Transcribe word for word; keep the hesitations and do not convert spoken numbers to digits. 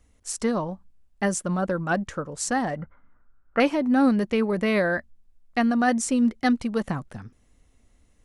Still, as the mother mud turtle said, they had known that they were there, and the mud seemed empty without them.